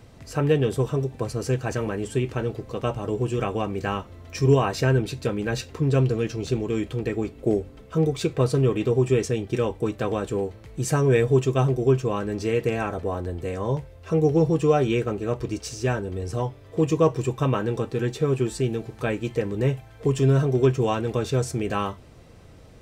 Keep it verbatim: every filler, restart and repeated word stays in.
삼 년 연속 한국버섯을 가장 많이 수입하는 국가가 바로 호주라고 합니다. 주로 아시안 음식점이나 식품점 등을 중심으로 유통되고 있고 한국식 버섯 요리도 호주에서 인기를 얻고 있다고 하죠. 이상 왜 호주가 한국을 좋아하는지에 대해 알아보았는데요. 한국은 호주와 이해관계가 부딪히지 않으면서 호주가 부족한 많은 것들을 채워줄 수 있는 국가이기 때문에 호주는 한국을 좋아하는 것이었습니다.